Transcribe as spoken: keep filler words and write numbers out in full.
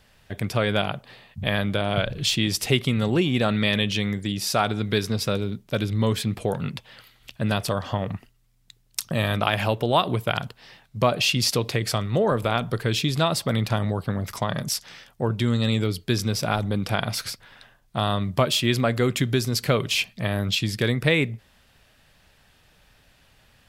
I can tell you that. And uh, she's taking the lead on managing the side of the business that is, that is most important, and that's our home. And I help a lot with that. But she still takes on more of that because she's not spending time working with clients or doing any of those business admin tasks. Um, but she is my go-to business coach, and she's getting paid.